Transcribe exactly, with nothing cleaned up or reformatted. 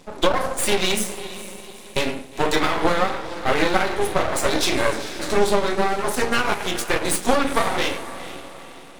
dos C Ds, en, porque me da hueva abrir el iTunes para pasarle chingadas. Es como sobre nada, no sé nada, hipster, discúlpame.